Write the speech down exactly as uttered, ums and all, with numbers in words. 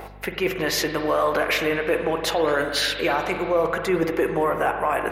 forgiveness in the world, actually, and a bit more tolerance. Yeah, I think the world could do with a bit more of that right